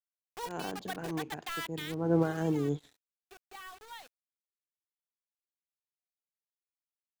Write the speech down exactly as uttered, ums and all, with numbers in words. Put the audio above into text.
Ciao Giovanni, parto per Roma domani.